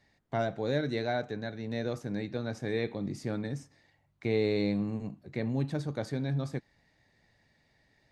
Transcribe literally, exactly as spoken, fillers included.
para poder llegar a tener dinero se necesita una serie de condiciones que en, que en muchas ocasiones no se